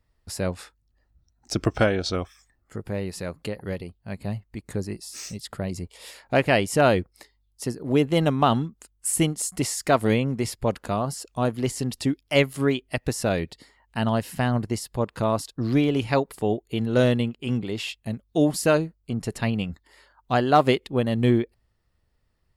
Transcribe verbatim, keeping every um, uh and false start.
yourself. To prepare yourself. Prepare yourself. Get ready, okay? Because it's it's crazy. Okay, so it says, within a month since discovering this podcast, I've listened to every episode, and I've found this podcast really helpful in learning English and also entertaining. I love it when a new